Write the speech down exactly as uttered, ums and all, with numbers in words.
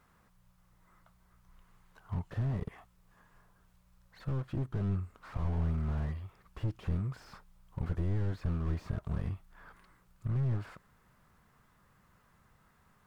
Okay, so if you've been following my teachings over the years and recently, you may have